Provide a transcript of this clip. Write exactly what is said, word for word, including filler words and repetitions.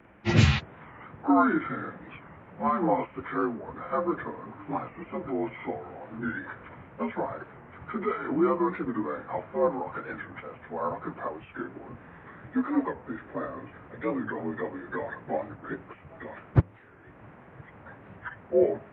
Greetings. I'm Master K one, have returned with my simple sorrow on me. That's right. Today we are going to be doing our third rocket engine test for our rocket-powered skateboard. You can look up these plans at w w w dot bond pix dot com or